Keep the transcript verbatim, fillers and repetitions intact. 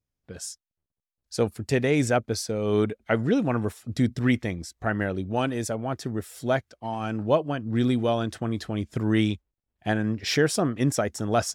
this. So for today's episode, I really want to ref- do three things primarily. One is I want to reflect on what went really well in twenty twenty-three and share some insights and lessons